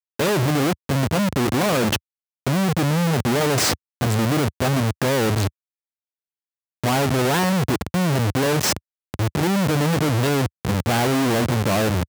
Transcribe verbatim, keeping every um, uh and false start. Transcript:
All who were left in the country at large knew the name of Wallace as they would have done themselves. While the land which he had blessed and claimed an every hill and valley like a garden,